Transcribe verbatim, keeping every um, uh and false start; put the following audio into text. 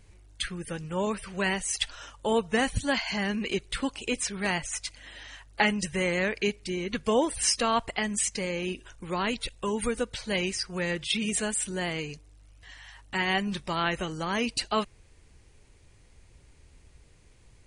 To the northwest, o'er Bethlehem it took its rest, and there it did both stop and stay, right over the place where Jesus lay. And by the light of